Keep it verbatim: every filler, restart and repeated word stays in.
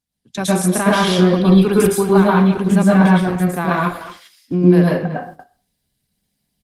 czas straszy, o niektórych spływa, niektórych zamraża ten strach.